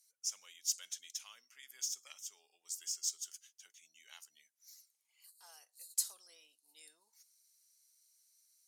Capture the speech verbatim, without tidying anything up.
somewhere you'd spent any time previous to that, or, or was this a sort of totally new avenue? Uh, totally new.